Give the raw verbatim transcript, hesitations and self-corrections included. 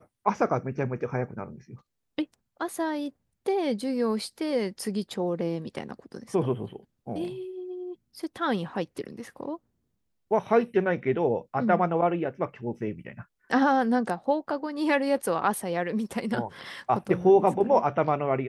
朝がめちゃめちゃ早くなるんですよ。え、朝行って授業して、次朝礼みたいなことですか？そうそうそうそう。うえん。ー、それ単位入ってるんですか？は入ってないけど、うん。頭の悪いやつは強制みたいな。ああ、なんか放課後にやるやつを朝やるみたいな うん。こあ、で、となん放課後ですかね。も頭の悪い